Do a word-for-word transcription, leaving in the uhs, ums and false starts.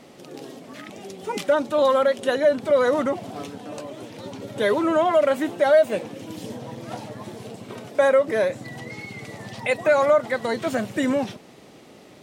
Son tantos dolores que hay dentro de uno, que uno no lo resiste a veces. Pero que este dolor que toditos sentimos